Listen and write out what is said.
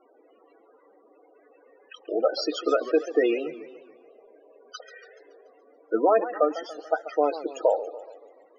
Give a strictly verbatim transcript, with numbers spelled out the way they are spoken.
All that six for that fifteen. The right approach is to factorise the top.